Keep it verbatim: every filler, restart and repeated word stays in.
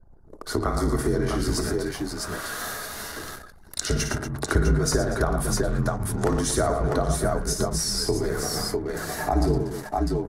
So ganz so gefährlich ist es nicht. Sonst können wir es ja nicht dampfen, ja nicht dampfen. Wollte ich ja auch nicht dampfen, ja auch nicht dampfen. So wär's, so wär's. Also, also.